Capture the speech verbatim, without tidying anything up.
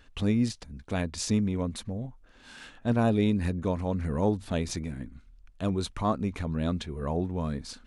pleased and glad to see me once more, and Aileen had got on her old face again, and was partly come round to her old ways.